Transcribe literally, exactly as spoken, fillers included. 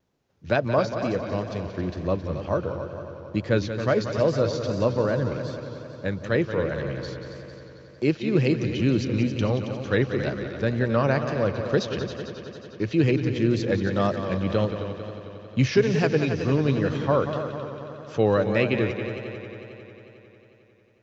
That must be a prompting for you to love them harder, because Christ tells us to love our enemies and pray for our enemies. If you hate the Jews and you don't pray for them, then you're not acting like a Christian. If you hate the Jews and you're not, and you don't, you shouldn't have any room in your heart for a negative